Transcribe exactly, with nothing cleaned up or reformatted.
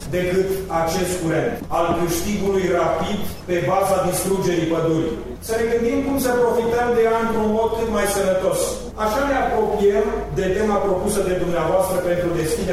decât acest curent al câștigului rapid pe baza distrugerii pădurii. Să ne gândim cum să profităm de ea într-un mod cât mai sănătos. Așa ne apropiem de tema propusă de dumneavoastră pentru deschiderea